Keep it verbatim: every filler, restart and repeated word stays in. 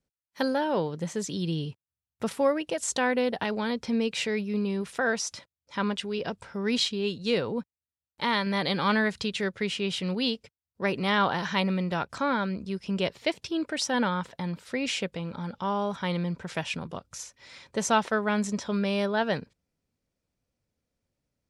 Hello, this is Edie. Before we get started, I wanted to make sure you knew first how much we appreciate you, and that in honor of Teacher Appreciation Week, right now at Heinemann dot com, you can get fifteen percent off and free shipping on all Heinemann professional books. This offer runs until May eleventh.